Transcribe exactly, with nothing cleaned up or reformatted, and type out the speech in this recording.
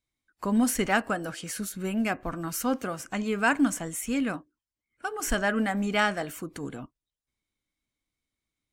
¿Cómo será cuando Jesús venga por nosotros a llevarnos al cielo? Vamos a dar una mirada al futuro.